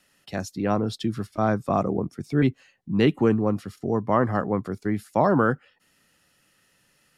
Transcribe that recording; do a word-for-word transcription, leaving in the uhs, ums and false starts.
Castellanos two for five, Votto one for three, Naquin one for four, Barnhart one for three, Farmer